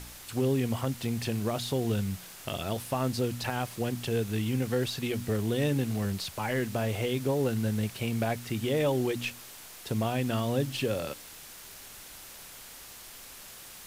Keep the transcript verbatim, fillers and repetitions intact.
William Huntington Russell and uh, Alfonso Taft went to the University of Berlin and were inspired by Hegel, and then they came back to Yale, which, to my knowledge, uh,